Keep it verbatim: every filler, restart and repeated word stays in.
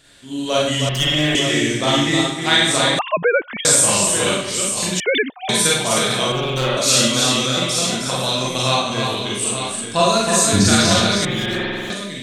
ilgili ben aynı zamanda sağlıyor. Şimdi konsept var ya, ardında şeyini anlatırsam kafanda daha net oluyorsun. Pazartesi ve çarşamba günleri